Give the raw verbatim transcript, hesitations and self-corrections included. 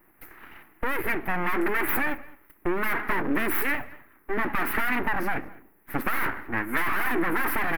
έχει την έμπνευση να απαντήσει με Πασχάλη Τερζέ. Σωστά? Βεβαίως, βεβαίως.